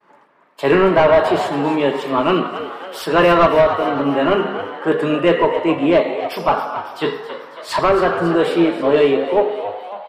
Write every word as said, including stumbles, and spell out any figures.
재료는 다 같이 순금이었지만은 스가랴가 보았던 등대는 그 등대 꼭대기에 추박, 즉 사발 같은 것이 놓여 있고